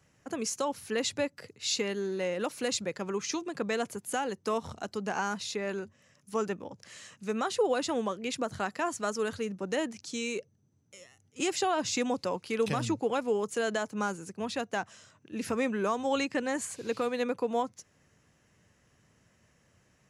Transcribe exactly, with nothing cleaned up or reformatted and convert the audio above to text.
אתה מסתור פלשבק של, לא פלשבק, אבל הוא שוב מקבל הצצה לתוך התודעה של וולדמורט. ומה שהוא רואה שם הוא מרגיש בהתחלה כעס, ואז הוא הולך להתבודד, כי אי אפשר להאשים אותו, כאילו כן. משהו קורה והוא רוצה לדעת מה זה. זה כמו שאתה לפעמים לא אמור להיכנס לכל מיני מקומות,